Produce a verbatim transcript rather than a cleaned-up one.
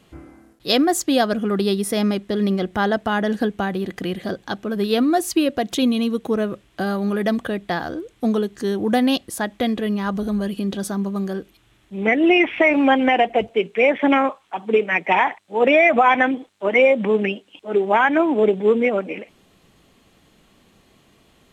MSV அவர்களுடைய இசையமைப்பில் நீங்கள் பல பாடல்கள் பாடியிருக்கிறீர்கள். அப்பொழுது எம்எஸ்வியை பற்றி நினைவு கூற உங்களிடம் கேட்டால் உங்களுக்கு உடனே சட்டென்று ஞாபகம் வருகின்ற சம்பவங்கள்? மெல்லிசை மன்னரை பற்றி பேசணும் அப்படின்னாக்கா, ஒரே வானம் ஒரே பூமி, ஒரு வானம் ஒரு பூமி ஒன்றில்.